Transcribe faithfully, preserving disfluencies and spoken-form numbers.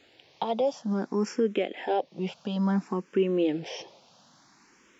Others will also get help with payment for premiums.